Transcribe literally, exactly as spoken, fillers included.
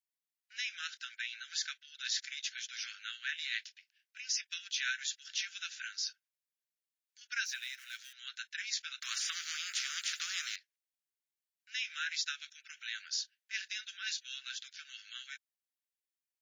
Neymar também não escapou das críticas do jornal L'Équipe, principal diário esportivo da França. O brasileiro levou nota três pela atuação ruim diante do Rennes. Neymar estava com problemas, perdendo mais bolas do que o normal e